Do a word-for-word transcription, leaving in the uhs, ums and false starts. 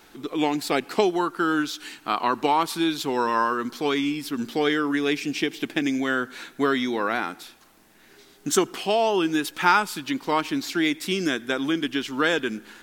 alongside coworkers, uh, our bosses, or our employees or employer relationships, depending where, where you are at. And so Paul, in this passage in Colossians three eighteen that, that Linda just read and